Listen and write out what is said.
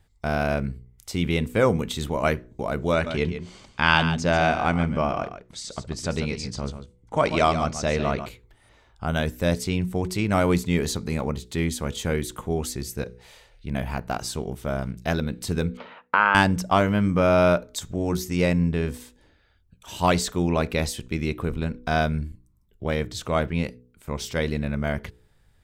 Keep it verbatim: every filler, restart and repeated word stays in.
um, T V and film, which is what I what I work, work in. in. And uh, I remember I, I've been studying it since I was quite young, I'd say like, I don't know, thirteen, fourteen. I always knew it was something I wanted to do, so I chose courses that, you know, had that sort of um, element to them. And I remember towards the end of high school, I guess would be the equivalent um, way of describing it for Australian and American.